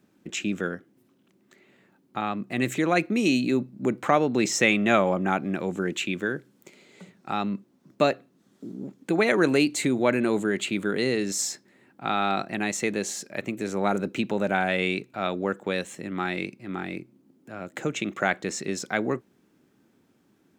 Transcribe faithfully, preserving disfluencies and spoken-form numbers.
achiever. Um, and if you're like me, you would probably say, no, I'm not an overachiever. Um, but the way I relate to what an overachiever is, uh, and I say this, I think there's a lot of the people that I uh, work with in my in my uh, coaching practice, is I work